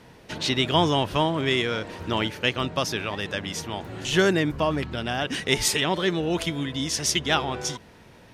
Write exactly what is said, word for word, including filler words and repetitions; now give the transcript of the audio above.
J'ai des grands-enfants, mais euh, non, ils ne fréquentent pas ce genre d'établissement. Je n'aime pas McDonald's et c'est André Moreau qui vous le dit, ça c'est garanti.